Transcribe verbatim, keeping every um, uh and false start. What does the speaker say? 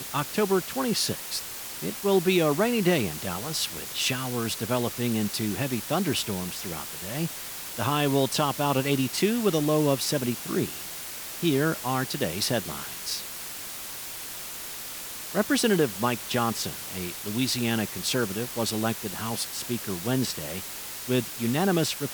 October twenty-sixth. It will be a rainy day in Dallas, with showers developing into heavy thunderstorms throughout the day. The high will top out at eighty-two with a low of seventy-three. Here are today's headlines. Representative Mike Johnson, a Louisiana conservative, was elected House Speaker Wednesday with unanimous